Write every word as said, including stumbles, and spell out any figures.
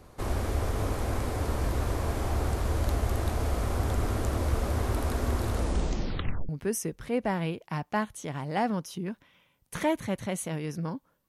On peut se préparer à partir à l'aventure très très très sérieusement